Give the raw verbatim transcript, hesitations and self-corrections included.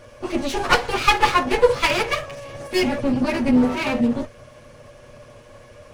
ممكن تشوف اكتر حد حبيته في حياتك سابك لمجرد انه تعب من